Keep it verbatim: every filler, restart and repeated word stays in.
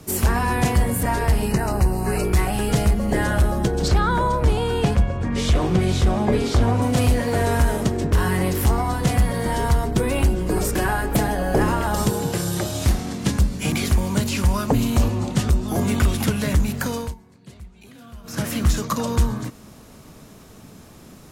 I feel so cold.